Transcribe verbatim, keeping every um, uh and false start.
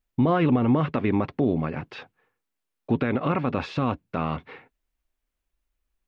Maailman mahtavimmat puumajat. Kuten arvata saattaa,